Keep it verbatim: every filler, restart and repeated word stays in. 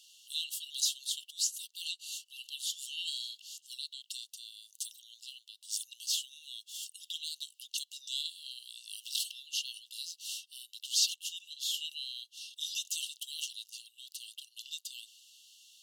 Information surtout, c'est-à-dire on parle souvent voilà, de ta, ta, ta, comment dire, bah, des animations euh, au-delà de, du cabinet euh, habituellement chez Aerogaz, euh, bah, tu circules sur euh, les territoires, j'allais dire le territoire, mais les territoires.